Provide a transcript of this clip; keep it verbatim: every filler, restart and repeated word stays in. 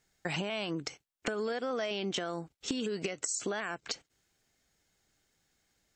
hanged, the little angel, he who gets slapped.